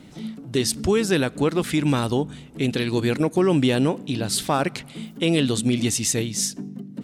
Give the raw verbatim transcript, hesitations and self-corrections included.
después del acuerdo firmado entre el gobierno colombiano y las FARC en el dos mil dieciséis.